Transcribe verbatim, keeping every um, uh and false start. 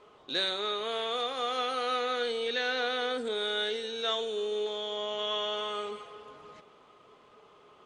لا إله إلا الله